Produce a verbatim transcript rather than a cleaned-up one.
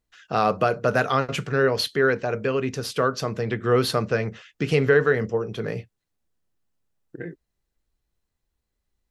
Uh, but but that entrepreneurial spirit, that ability to start something, to grow something, became very, very important to me. Great.